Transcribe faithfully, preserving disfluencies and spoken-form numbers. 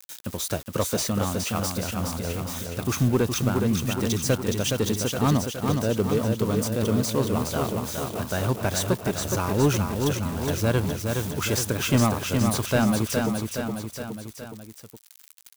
nebo z té profesionální části části, tak už mu bude třeba čtyřicet, čtyřicet, ano, do té doby on to vojenské řemeslo zvládal, a ta jeho perspektiva, záložní, rezervní, už je strašně malá, co v té Americe